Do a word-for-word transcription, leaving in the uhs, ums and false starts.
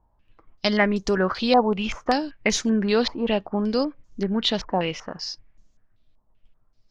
En la mitología budista es un dios iracundo de muchas cabezas.